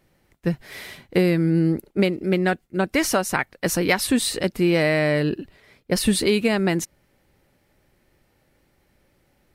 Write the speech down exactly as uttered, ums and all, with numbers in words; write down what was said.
Øhm, men men når, når det så er sagt, altså jeg synes, at det er, jeg synes ikke, at man